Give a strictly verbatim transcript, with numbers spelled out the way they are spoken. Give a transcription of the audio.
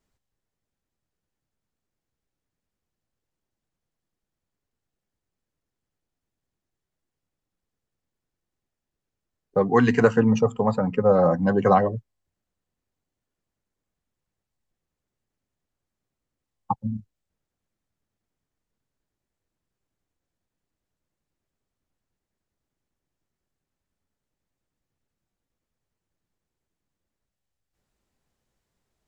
طب قول لي كده فيلم شفته مثلا كده اجنبي كده عجبك.